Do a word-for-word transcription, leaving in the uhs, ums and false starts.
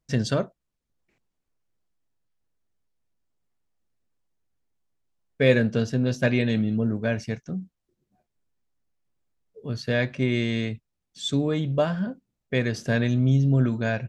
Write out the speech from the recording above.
ascensor, pero entonces no estaría en el mismo lugar, ¿cierto? O sea que sube y baja, pero está en el mismo lugar.